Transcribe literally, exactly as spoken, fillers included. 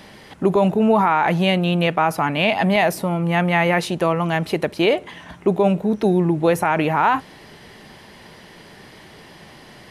လူကုန်ကူးမှုဟာအရင်နီးနေပါစွာနဲ့အမျက်အစွန်းများများရရှိသောလုပ်ငန်းဖြစ်တဲ့ဖြစ်လူကုန်ကူးသူလူပွဲစားတွေဟာ